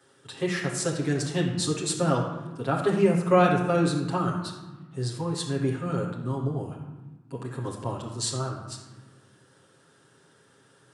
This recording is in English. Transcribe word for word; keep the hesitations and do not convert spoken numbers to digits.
But Hish hath set against him such a spell, that after he hath cried a thousand times, his voice may be heard no more, but becometh part of the silence.